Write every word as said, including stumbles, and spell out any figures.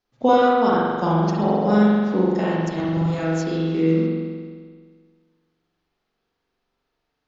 關華港台灣附近有無幼稚園？